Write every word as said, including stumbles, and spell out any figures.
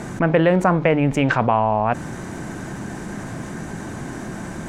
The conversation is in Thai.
มันเป็นเรื่องจำเป็นจริงๆค่ะบอส